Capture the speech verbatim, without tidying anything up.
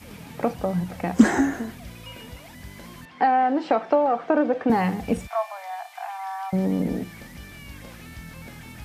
Просто таке. Е, ну що, хто, хто ризикне і спробує? Е,